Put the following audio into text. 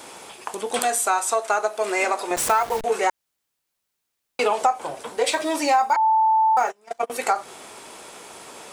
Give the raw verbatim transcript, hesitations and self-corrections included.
Quando começar a soltar da panela, começar a borbulhar, o pirão tá pronto. Deixa cozinhar a farinha para não ficar